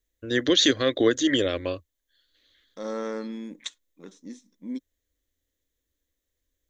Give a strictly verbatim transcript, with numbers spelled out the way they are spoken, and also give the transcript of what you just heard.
你不喜欢国际米兰吗？嗯，我